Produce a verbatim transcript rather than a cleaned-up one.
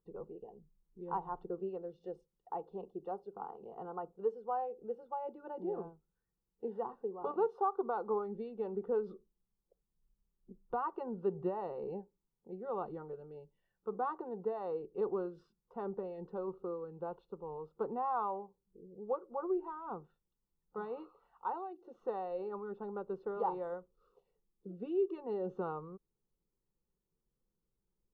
to go vegan. Yeah. I have to go vegan. There's just, I can't keep justifying it. And I'm like, this is why, this is why I do what I do. Yeah. Exactly why. Well, let's talk about going vegan, because back in the day, you're a lot younger than me, but back in the day, it was tempeh and tofu and vegetables. But now, what what do we have, right? I like to say, and we were talking about this earlier, yes. veganism